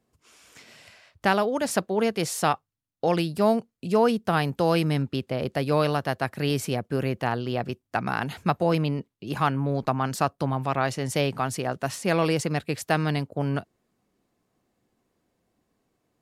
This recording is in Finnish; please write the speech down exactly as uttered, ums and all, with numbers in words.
Täällä uudessa budjetissa oli jo, joitain toimenpiteitä, joilla tätä kriisiä pyritään lievittämään. Mä poimin ihan muutaman sattumanvaraisen seikan sieltä. Siellä oli esimerkiksi tämmöinen kuin